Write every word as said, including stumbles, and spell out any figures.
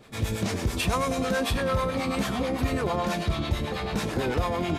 ciągle się o nich mówiło, chyląc